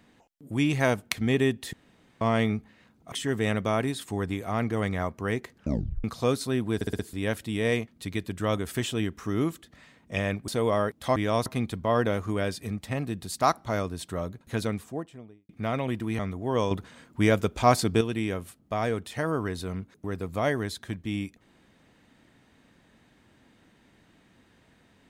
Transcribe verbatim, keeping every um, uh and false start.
We have committed to buying a mixture of antibodies for the ongoing outbreak, working closely with the F D A to get the drug officially approved. And so are talking to BARDA, who has intended to stockpile this drug, because unfortunately, not only do we have in the world, we have the possibility of bioterrorism where the virus could be